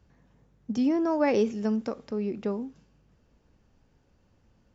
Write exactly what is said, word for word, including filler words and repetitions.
do you know where is Lengkok Tujoh